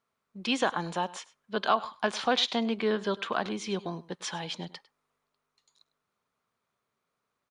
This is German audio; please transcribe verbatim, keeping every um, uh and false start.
Dieser Ansatz wird auch als vollständige Virtualisierung bezeichnet.